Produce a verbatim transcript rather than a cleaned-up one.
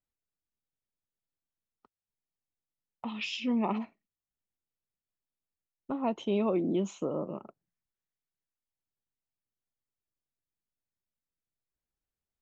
哦，是吗？那还挺有意思的呢。